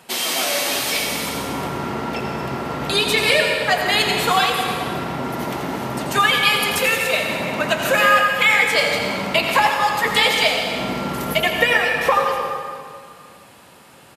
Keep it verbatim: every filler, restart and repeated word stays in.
Each of you has made the choice to join an institution with a proud heritage, incredible tradition, and a very promising